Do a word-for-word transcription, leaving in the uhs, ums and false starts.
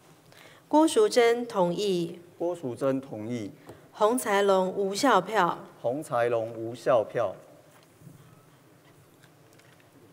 郭淑珍同意。郭淑珍同意。洪才龙无效票。洪才龙无效票。